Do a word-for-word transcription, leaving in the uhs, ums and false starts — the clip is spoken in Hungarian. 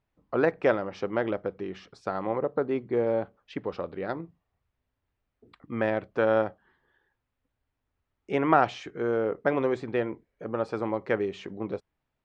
A legkellemesebb meglepetés számomra pedig uh, Sipos Adrián, mert uh, én más, uh, megmondom őszintén, ebben a szezonban kevés Bundes